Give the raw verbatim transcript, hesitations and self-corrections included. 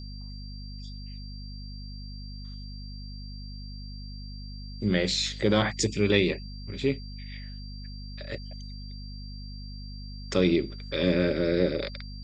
ماشي كده، واحد صفر ليا. ماشي. طيب آه